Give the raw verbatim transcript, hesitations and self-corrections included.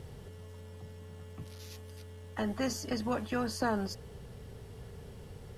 And this is what your sons